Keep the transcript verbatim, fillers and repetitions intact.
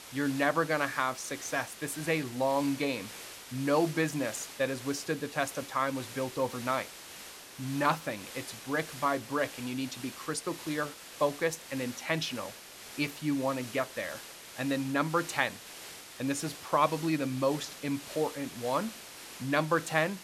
you're never going to have success. This is a long game. No business that has withstood the test of time was built overnight. Nothing. It's brick by brick, and you need to be crystal clear, focused, and intentional if you want to get there. And then number ten, and this is probably the most important one, number ten,